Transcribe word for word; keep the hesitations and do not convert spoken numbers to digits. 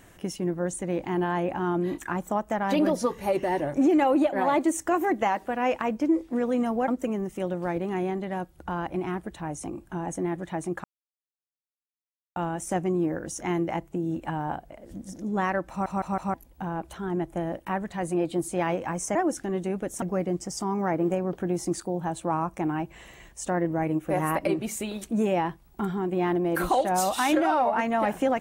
Syracuse University, and I um, I thought that I Jingles would, will pay better. You know, yeah. Right. Well, I discovered that, but I, I didn't really know what something in the field of writing. I ended up uh, in advertising uh, as an advertising uh, seven years, and at the uh, latter part, part, part uh, time at the advertising agency, I, I said I was going to do, but segued into songwriting. They were producing Schoolhouse Rock, and I started writing for That's that. That's the A B C. Yeah, uh huh, the animated show. show. I know, I know. Yeah. I feel like.